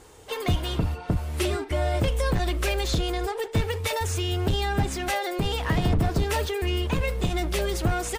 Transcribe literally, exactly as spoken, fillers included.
You make me feel good. Victim of the great machine, in love with everything I see. Neon lights surrounding me, I indulge in luxury. Everything I do is wrong.